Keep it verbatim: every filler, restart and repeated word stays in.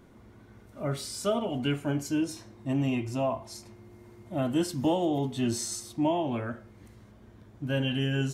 are subtle differences in the exhaust. Uh, this bulge is smaller than it is